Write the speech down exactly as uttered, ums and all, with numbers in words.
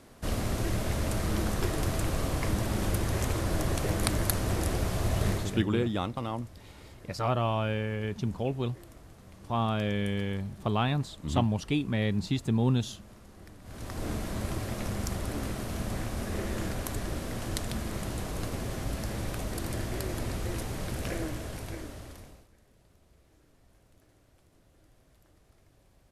Spekulerer I andre navne? Ja, så er der øh, Jim Caldwell fra, øh, fra Lions, mm-hmm. som måske med den sidste måneds